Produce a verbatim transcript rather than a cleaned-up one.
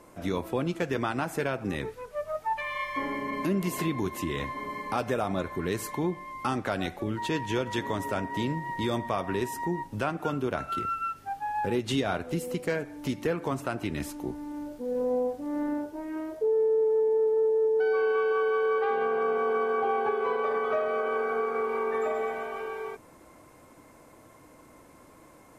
radiofonică de Manase Radnev. În distribuție Adela Mărculescu, Anca Neculce, George Constantin, Ion Pavlescu, Dan Condurache. Regia artistică Titel Constantinescu.